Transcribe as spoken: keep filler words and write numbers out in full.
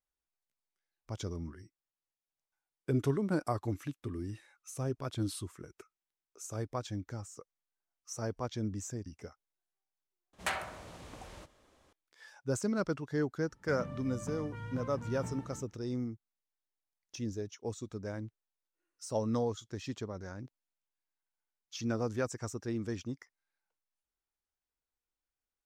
Pacea Domnului. Într-o lume a conflictului, să ai pace în suflet, să ai pace în casă, să ai pace în biserică. De asemenea, pentru că eu cred că Dumnezeu ne-a dat viață nu ca să trăim cincizeci, o sută de ani sau nouă sute și ceva de ani, ci ne-a dat viață ca să trăim veșnic.